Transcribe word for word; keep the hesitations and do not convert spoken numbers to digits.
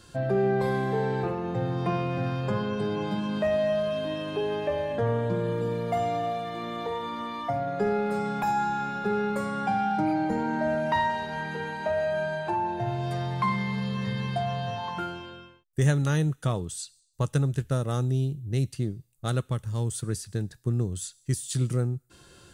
We have nine cows. Pathanamthitta Rani native, Alapata house resident Punnus, his children